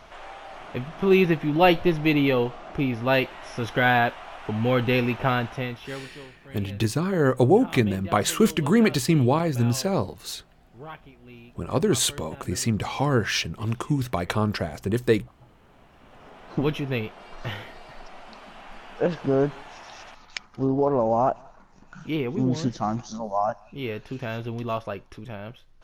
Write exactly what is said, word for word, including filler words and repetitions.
If, please, if you like this video, please like, subscribe for more daily content. Share with your friends. And desire awoke in them by swift agreement to seem wise themselves. When others spoke, they seemed harsh and uncouth by contrast, and if they... What you think? That's good. We won a lot. Yeah, we won. Two times is a lot. Yeah, two times, and we lost like two times.